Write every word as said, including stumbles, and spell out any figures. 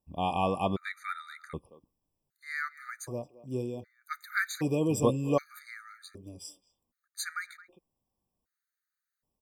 I, I'll, I'll make fun of Lee Cook. Yeah, I'm right. That. Yeah, yeah. Actually, there is a lot of heroes in this. To make it